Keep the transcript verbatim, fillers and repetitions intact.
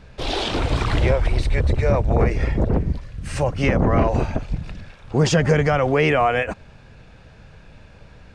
Yep, he's good to go, boy. Fuck yeah, bro. Wish I could have got a weight on it.